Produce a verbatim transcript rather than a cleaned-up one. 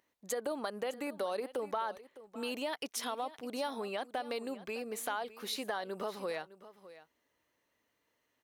ਜਦੋਂ ਮੰਦਰ ਦੇ ਦੌਰੇ ਤੋਂ ਬਾਅਦ ਮੇਰੀਆਂ ਇੱਛਾਵਾਂ ਪੂਰੀਆਂ ਹੋਈਆਂ ਤਾਂ ਮੈਨੂੰ ਬੇਮਿਸਾਲ ਖੁਸ਼ੀ ਦਾ ਅਨੁਭਵ ਹੋਇਆ।